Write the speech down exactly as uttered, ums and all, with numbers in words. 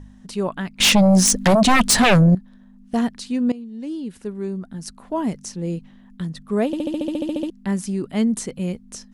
your actions and your tone, that you may leave the room as quietly and gracefully as you enter it.